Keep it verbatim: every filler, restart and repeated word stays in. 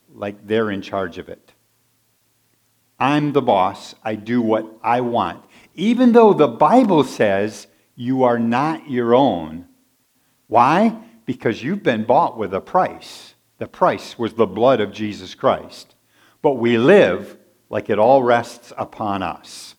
like they're in charge of it. I'm the boss. I do what I want. Even though the Bible says you are not your own. Why? Because you've been bought with a price. The price was the blood of Jesus Christ. But we live like it all rests upon us.